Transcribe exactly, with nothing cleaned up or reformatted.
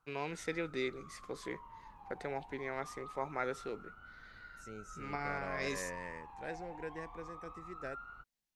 O nome seria o dele, se fosse pra ter uma opinião assim formada sobre. Sim, sim, cara. Mas É... Traz uma grande representatividade.